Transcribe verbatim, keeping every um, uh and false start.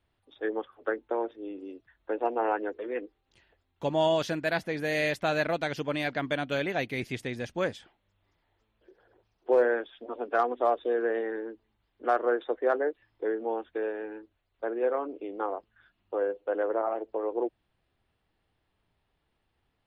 seguimos contentos y pensando en el año que viene. ¿Cómo os enterasteis de esta derrota que suponía el campeonato de Liga y qué hicisteis después? Pues nos enteramos a base de las redes sociales, que vimos que perdieron y nada, pues celebrar por el grupo.